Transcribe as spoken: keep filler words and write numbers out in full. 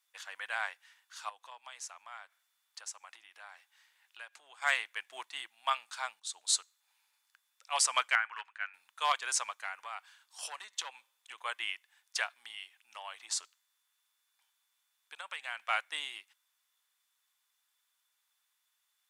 ใครไม่ได้เขาก็ไม่สามารถจะสมาธิดีได้และผู้ให้เป็นผู้ที่มั่งคั่งสูงสุดเอาสมการมารวมกันก็จะได้สมการว่าคนที่จมอยู่กับอดีตจะมีน้อยที่สุดเป็นต้องไปงานปาร์ตี้